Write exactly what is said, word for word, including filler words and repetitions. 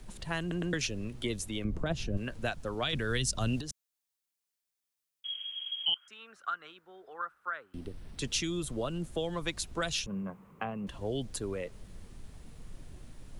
left-hand version gives the impression that the writer is undecisive, seems unable or afraid to choose one form of expression and hold to it.